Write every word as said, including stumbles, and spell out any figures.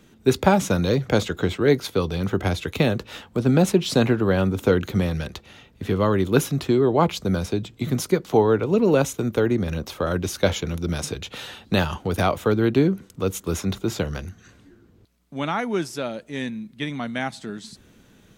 This past Sunday, Pastor Chris Riggs filled in for Pastor Kent with a message centered around the third commandment. If you've already listened to or watched the message, you can skip forward a little less than thirty minutes for our discussion of the message. Now, without further ado, let's listen to the sermon. When I was uh, in getting my master's,